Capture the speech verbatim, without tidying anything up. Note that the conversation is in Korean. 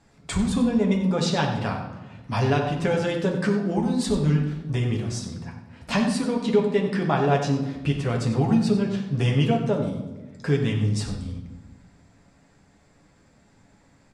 두 손을 내민 것이 아니라 말라 비틀어져 있던 그 오른손을 내밀었습니다. 단수로 기록된 그 말라진 비틀어진 오른손을 내밀었더니 그 내민 손이